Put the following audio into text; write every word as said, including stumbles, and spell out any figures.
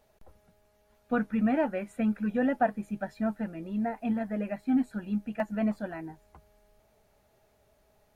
Por primera vez se incluyó la participación femenina en las delegaciones olímpicas venezolanas.